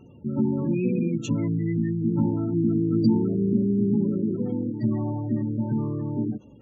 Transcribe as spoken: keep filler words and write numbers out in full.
need you.